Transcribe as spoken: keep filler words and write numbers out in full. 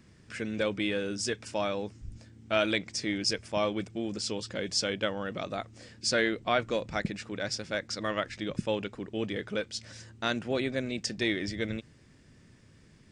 there'll be a zip file, uh, link to a zip file with all the source code, so don't worry about that. So I've got a package called S F X, and I've actually got a folder called audio clips, and what you're going to need to do is you're going to need